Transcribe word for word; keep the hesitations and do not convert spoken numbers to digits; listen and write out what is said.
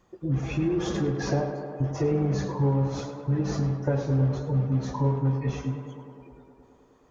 refused to accept the Tammuz Court's recent precedent on these corporate issues.